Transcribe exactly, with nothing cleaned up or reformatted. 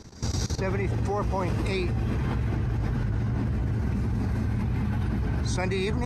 seventy-four point eight. Sunday evening.